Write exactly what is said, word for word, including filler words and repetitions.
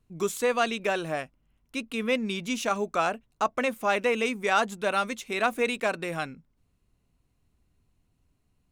ਗੁੱਸੇ ਵਾਲੀ ਗੱਲ ਹੈ ਕਿ ਕਿਵੇਂ ਨਿੱਜੀ ਸ਼ਾਹੂਕਾਰ ਆਪਣੇ ਫਾਇਦੇ ਲਈ ਵਿਆਜ ਦਰਾਂ ਵਿੱਚ ਹੇਰਾਫੇਰੀ ਕਰਦੇ ਹਨ।